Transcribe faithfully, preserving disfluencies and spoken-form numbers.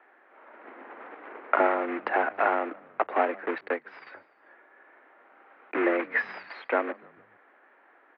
Um, ta um, Applied Acoustics makes strumming